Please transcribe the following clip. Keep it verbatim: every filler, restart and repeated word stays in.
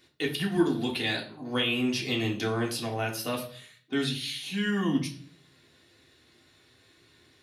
if you were to look at range and endurance and all that stuff, there's a huge